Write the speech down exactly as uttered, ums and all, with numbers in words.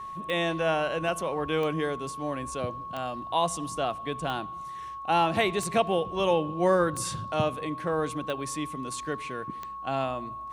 And, uh, and that's what we're doing here this morning. So um, awesome stuff. Good time. Um, hey, just a couple little words of encouragement that we see from the Scripture. Um,